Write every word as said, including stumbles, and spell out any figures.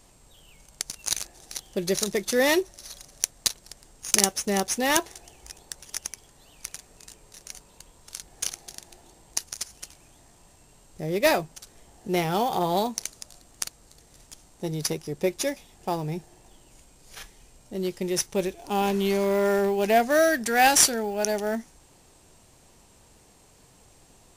Put a different picture in. Snap, snap, snap. There you go. Now all, then you take your picture, follow me, and you can just put it on your whatever, dress or whatever.